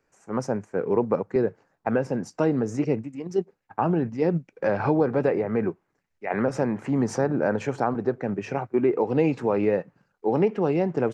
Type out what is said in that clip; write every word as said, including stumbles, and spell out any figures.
في مثلا في اوروبا او كده، اما مثلا ستايل مزيكا جديد ينزل، عمرو دياب آه، هو اللي بدأ يعمله. يعني مثلا في مثال انا شفت عمرو دياب كان بيشرح، بيقول ايه اغنيه وياه. اغنيه وياه انت لو